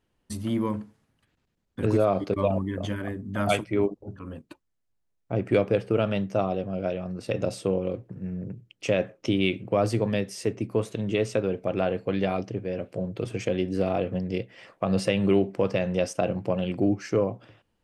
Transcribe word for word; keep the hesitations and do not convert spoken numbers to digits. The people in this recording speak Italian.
positivo, per questo Esatto, voglio esatto. viaggiare da Hai solo più, fondamentalmente. hai più apertura mentale magari quando sei da solo, mm, cioè ti, quasi come se ti costringessi a dover parlare con gli altri per appunto socializzare, quindi quando sei in gruppo tendi a stare un po' nel guscio